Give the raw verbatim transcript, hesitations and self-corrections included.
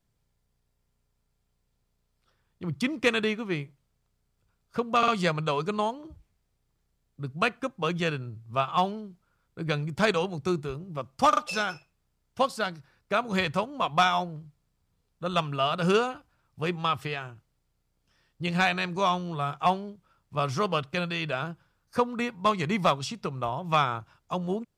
Nhưng mà chính Kennedy quý vị không bao giờ mà đội cái nón được backup bởi gia đình, và ông đã gần như thay đổi một tư tưởng và thoát ra thoát ra cả một hệ thống mà ba ông đã lầm lỡ, đã hứa với mafia. Nhưng hai anh em của ông là ông và Robert Kennedy đã không đi bao giờ đi vào cái system đó, và ông muốn